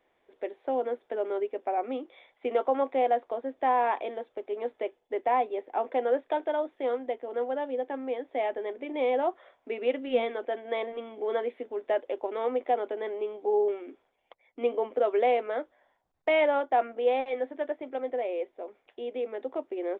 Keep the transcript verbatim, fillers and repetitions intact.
personas, pero no dije para mí, sino como que las cosas están en los pequeños de detalles, aunque no descarto la opción de que una buena vida también sea tener dinero, vivir bien, no tener ninguna dificultad económica, no tener ningún ningún problema, pero también no se trata simplemente de eso. Y dime, ¿tú qué opinas?